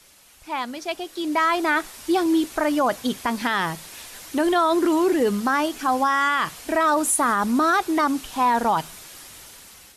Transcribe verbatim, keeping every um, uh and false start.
แถมไม่ใช่แค่กินได้นะยังมีประโยชน์อีกต่างหากน้องๆรู้หรือไม่คะว่าเราสามารถนำแครอท